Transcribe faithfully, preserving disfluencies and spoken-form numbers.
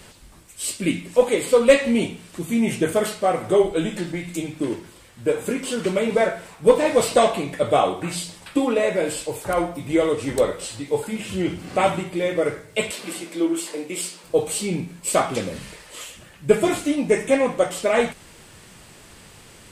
split. Okay, so let me, to finish the first part, go a little bit into the frictional domain, where what I was talking about, these two levels of how ideology works, the official public level, explicit rules, and this obscene supplement. The first thing that cannot but strike